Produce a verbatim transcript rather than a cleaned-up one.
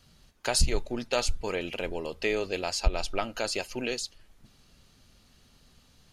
casi ocultas por el revoloteo de las alas blancas y azules